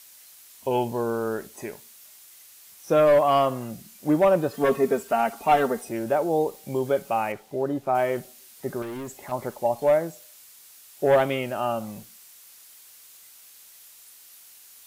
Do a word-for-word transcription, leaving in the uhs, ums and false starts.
over two. So um, we want to just rotate this back pi over two. That will move it by forty-five degrees counterclockwise. Or I mean, um,